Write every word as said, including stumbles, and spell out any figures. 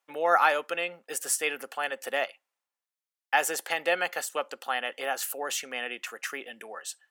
more eye-opening is the state of the planet today. As this pandemic has swept the planet, it has forced humanity to retreat indoors.